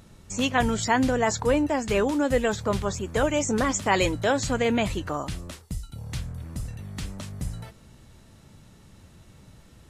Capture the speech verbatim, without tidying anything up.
Sigan usando las cuentas de uno de los compositores más talentosos de México.